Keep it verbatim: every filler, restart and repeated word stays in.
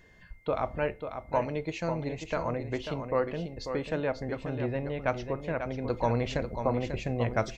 তো আপনার তো কমিউনিকেশন জিনিসটা অনেক বেশি ইম্পর্টেন্ট, স্পেশালি আপনি যখন ডিজাইন নিয়ে কাজ করছেন আপনি কিন্তু কমিউনিকেশন কমিউনিকেশন নিয়ে কাজ